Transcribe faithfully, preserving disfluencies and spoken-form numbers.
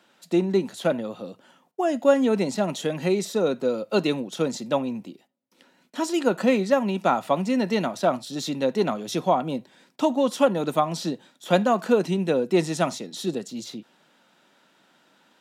Steam Link 串流盒，外观有点像全黑色的 二点五寸行动硬碟。它是一个可以让你把房间的电脑上执行的电脑游戏画面，透过串流的方式传到客厅的电视上显示的机器。